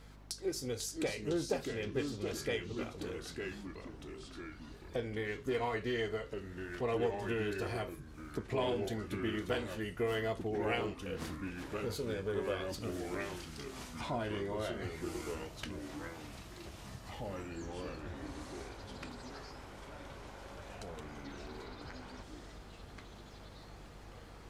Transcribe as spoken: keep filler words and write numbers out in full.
It's an escape. There's definitely a bit of an escape about it. And the, the idea that what I want to do is to have the planting to be eventually growing up all around it. There's something a bit about sort of hiding away. Hiding away.